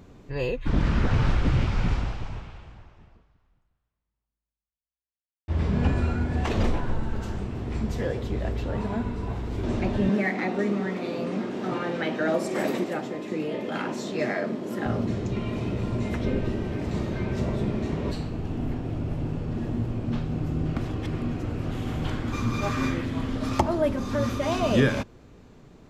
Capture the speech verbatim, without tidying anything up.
네. It's really cute actually, huh? I came here every morning on my girls' trip to Joshua Tree last year, so it's cute. Oh, like a parfait? Yeah.